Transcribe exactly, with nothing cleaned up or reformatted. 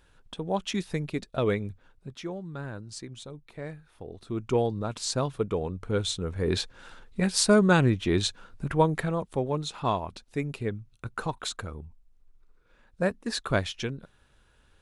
to what you think it owing that your man seems so careful to adorn that self-adorned person of his, yet so manages that one cannot for one's heart think him a coxcomb. Let this question